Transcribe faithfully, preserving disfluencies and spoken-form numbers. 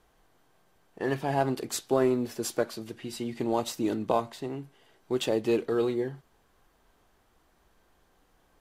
And if I haven't explained the specs of the P C, you can watch the unboxing, which I did earlier.